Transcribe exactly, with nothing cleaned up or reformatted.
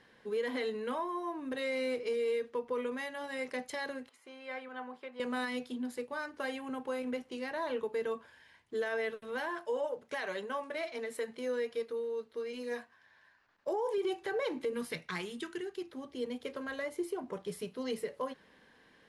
tuvieras el nombre, eh, por, por lo menos de cachar que si hay una mujer llamada X no sé cuánto, ahí uno puede investigar algo, pero la verdad, o claro, el nombre en el sentido de que tú, tú digas, o directamente, no sé, ahí yo creo que tú tienes que tomar la decisión, porque si tú dices, oye,